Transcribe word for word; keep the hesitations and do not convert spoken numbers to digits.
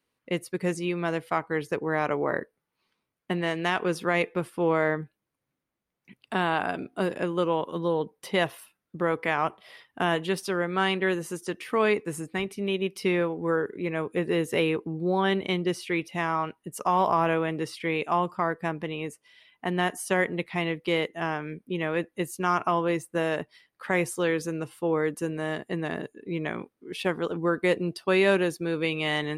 It's because of you motherfuckers that we're out of work. And then that was right before um, a, a little a little tiff broke out. Uh, just a reminder, this is Detroit. This is nineteen eighty-two. We're, you know, it is a one industry town. It's all auto industry, all car companies. And that's starting to kind of get, um, you know, it, it's not always the Chryslers and the Fords and the, and the, you know, Chevrolet. We're getting Toyotas moving in, and